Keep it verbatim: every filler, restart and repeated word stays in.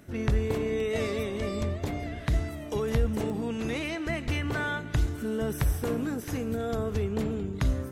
ඔය මුහුණේ නැගෙන ලස්සන සිනාවෙන්